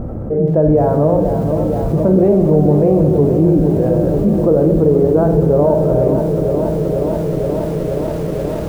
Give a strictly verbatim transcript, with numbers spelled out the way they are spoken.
Italiano, si sta vivendo un momento di eh, piccola ripresa che però eh,